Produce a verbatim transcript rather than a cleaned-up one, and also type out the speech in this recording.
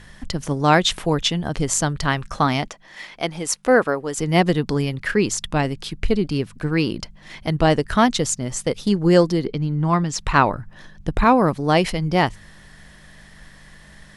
of the large fortune of his sometime client, and his fervor was inevitably increased by the cupidity of greed and by the consciousness that he wielded an enormous power, the power of life and death.